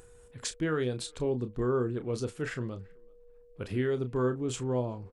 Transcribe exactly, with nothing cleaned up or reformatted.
Experience told the bird it was a fisherman, but here the bird was wrong.